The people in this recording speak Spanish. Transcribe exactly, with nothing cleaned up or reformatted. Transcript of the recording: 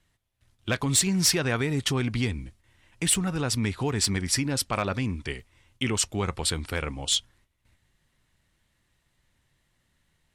La conciencia de haber hecho el bien es una de las mejores medicinas para la mente y los cuerpos enfermos.